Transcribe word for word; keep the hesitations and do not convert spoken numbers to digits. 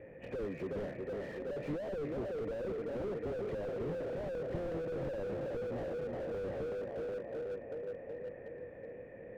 Stage again. That's the other issue today. We're forecasting a quiet period ahead.